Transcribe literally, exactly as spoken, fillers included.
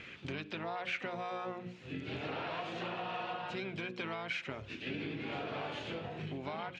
Dhritarashtra, King Dhritarashtra, Uvacha,